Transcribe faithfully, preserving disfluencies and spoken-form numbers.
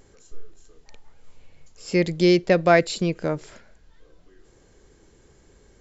сергей табачников